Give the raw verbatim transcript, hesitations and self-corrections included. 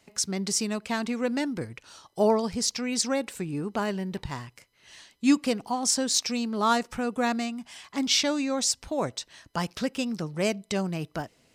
Mendocino County Remembered, Oral Histories read for you by Linda Pack. You can also stream live programming and show your support by clicking the red donate button.